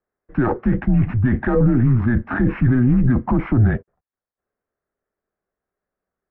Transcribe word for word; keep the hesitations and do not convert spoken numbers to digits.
Technique des câbleries et tréfileries de Cossonay.